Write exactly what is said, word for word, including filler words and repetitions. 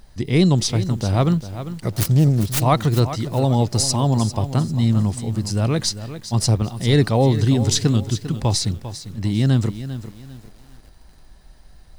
die eigendomsrechten te hebben. Het is niet noodzakelijk dat die allemaal tezamen een patent nemen of, of iets dergelijks, want ze hebben eigenlijk alle drie een verschillende toepassing. Die ene